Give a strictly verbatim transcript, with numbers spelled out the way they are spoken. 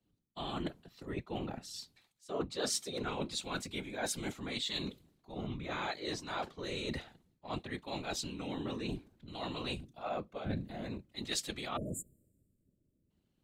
on three congas. So just, you know, just wanted to give you guys some information. Cumbia is not played on three congas normally, normally, uh, but, and, and just to be honest,